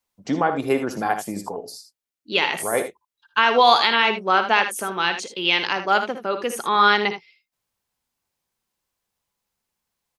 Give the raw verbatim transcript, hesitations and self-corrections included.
do my behaviors match these goals? Yes. Right? I will. And I love that so much. And I love the focus on